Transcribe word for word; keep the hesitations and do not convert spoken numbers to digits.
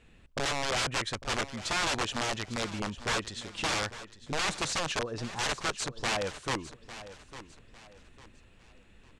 But only objects of public utility which magic may be employed to secure, the most essential is an adequate supply of food.